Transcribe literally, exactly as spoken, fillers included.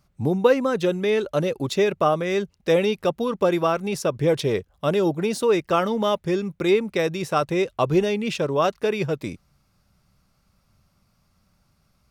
મુંબઈમાં જન્મેલ અને ઉછેર પામેલ, તેણી કપૂર પરિવારની સભ્ય છે અને ઓગણીસસો એકાણુંમાં ફિલ્મ પ્રેમ કૈદી સાથે અભિનયની શરૂઆત કરી હતી.